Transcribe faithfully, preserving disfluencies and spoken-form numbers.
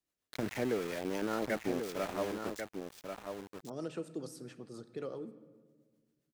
كان حلو يعني، انا كان عجبني حلو يعني الصراحه. انا وانت؟ عجبني الصراحه وانت؟ ما هو انا شفته بس مش متذكره قوي.